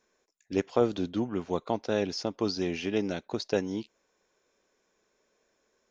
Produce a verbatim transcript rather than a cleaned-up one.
L'épreuve de double voit quant à elle s'imposer Jelena Kostanić